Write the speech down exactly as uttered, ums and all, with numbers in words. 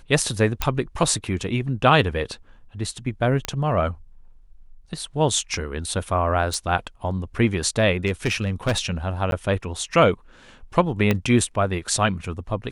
Yesterday the public prosecutor even died of it, and is to be buried tomorrow. This was true insofar as that, on the previous day, the official in question had had a fatal stroke, probably induced by the excitement of the public